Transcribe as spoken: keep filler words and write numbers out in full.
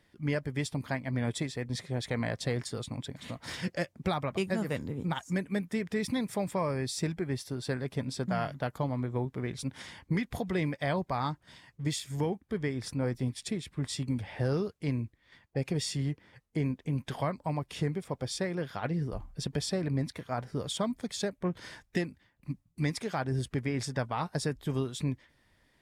mere bevidst omkring, at minoritetsetniske skal have taletid og sådan nogle ting. Og sådan noget. Uh, bla, bla, bla. Ikke nødvendigvis. Nej, men, men det, det er sådan en form for uh, selvbevidsthed, selverkendelse, der, mm. der kommer med woke-bevægelsen. Mit problem er jo bare, hvis woke-bevægelsen og identitetspolitikken havde en, hvad kan vi sige, en, en drøm om at kæmpe for basale rettigheder, altså basale menneskerettigheder, som for eksempel den menneskerettighedsbevægelse, der var, altså du ved, sådan